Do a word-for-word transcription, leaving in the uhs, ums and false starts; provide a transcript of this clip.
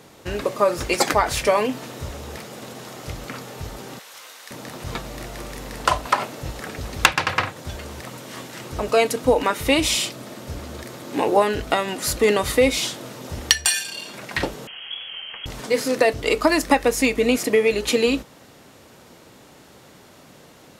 because it's quite strong. I'm going to put my fish, my one um, spoon of fish. This is the, because it's pepper soup, it needs to be really chilly.